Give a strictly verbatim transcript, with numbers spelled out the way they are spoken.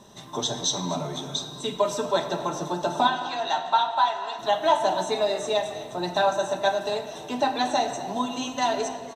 Cosas que son maravillosas. Sí, por supuesto, por supuesto. Fangio, la papa en nuestra plaza. Recién lo decías cuando estabas acercándote, que esta plaza es muy linda. Es